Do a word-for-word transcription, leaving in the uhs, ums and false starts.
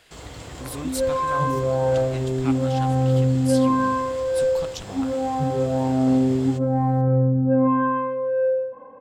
Sulzbachlauf hält partnerschaftliche Beziehungen zu Cochabamba.